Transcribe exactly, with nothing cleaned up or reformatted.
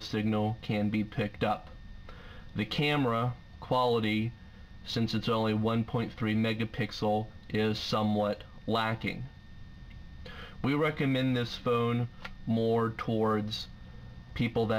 signal can be picked up. The camera quality, since it's only one point three megapixel, is somewhat lacking. We recommend this phone more towards people that